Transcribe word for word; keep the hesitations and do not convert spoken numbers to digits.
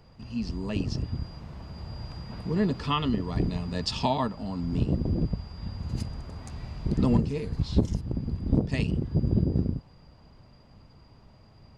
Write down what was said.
He's lazy. We're in an economy right now that's hard on me. No one cares. Pay.